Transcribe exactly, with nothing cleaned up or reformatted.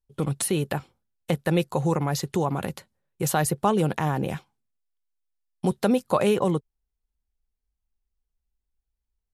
vaikuttunut siitä, että Mikko hurmaisi tuomarit ja saisi paljon ääniä. Mutta Mikko ei ollut